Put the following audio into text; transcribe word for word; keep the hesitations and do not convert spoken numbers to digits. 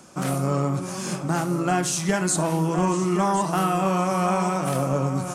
من لشگر سارالله